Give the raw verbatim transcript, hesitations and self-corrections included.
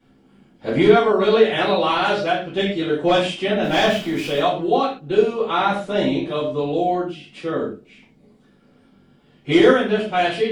Have you ever really analyzed that particular question and asked yourself, what do I think of the Lord's church? Here in this passage,